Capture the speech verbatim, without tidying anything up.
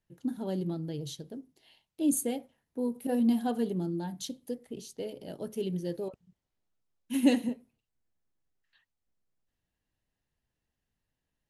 havalimanında yaşadım. Neyse bu Köhne havalimanından çıktık işte e, otelimize doğru.